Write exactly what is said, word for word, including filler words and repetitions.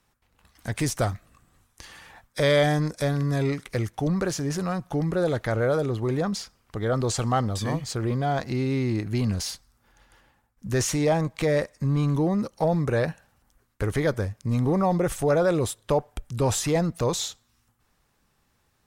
Aquí está. En, en el, el cumbre, se dice, ¿no? En cumbre de la carrera de los Williams, porque eran dos hermanas, sí. ¿no? Serena y Venus. Decían que ningún hombre, pero fíjate, ningún hombre fuera de los top doscientos